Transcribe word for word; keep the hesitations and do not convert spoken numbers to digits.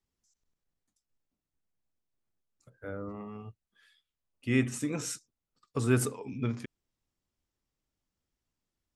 Ähm, geht. Das Ding ist, also jetzt, damit